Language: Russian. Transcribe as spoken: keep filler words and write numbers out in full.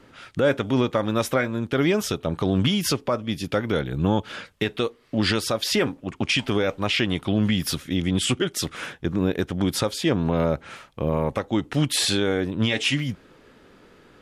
Да, это была там иностранная интервенция, там колумбийцев подбить и так далее. Но это уже совсем, учитывая отношения колумбийцев и венесуэльцев, это, это будет совсем э, э, такой путь неочевидный.